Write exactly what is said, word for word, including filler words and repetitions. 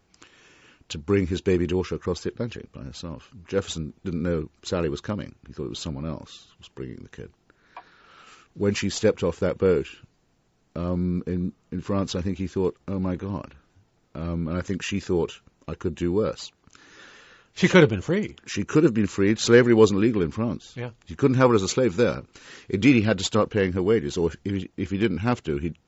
to bring his baby daughter across the Atlantic by herself. Jefferson didn't know Sally was coming. He thought it was someone else who was bringing the kid. When she stepped off that boat um, in, in France, I think he thought, oh, my God. Um, and I think she thought, I could do worse. She could have been freed. She could have been freed. Slavery wasn't legal in France. Yeah. You couldn't have her as a slave there. Indeed, he had to start paying her wages, or if, if he didn't have to, he'd